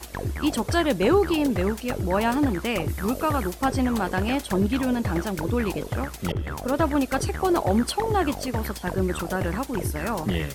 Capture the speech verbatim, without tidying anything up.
이 적자를 메우긴 메우어야 하는데 물가가 높아지는 마당에 전기료는 당장 못 올리겠죠. 예. 그러다 보니까 채권을 엄청나게 찍어서 자금을 조달을 하고 있어요. 예.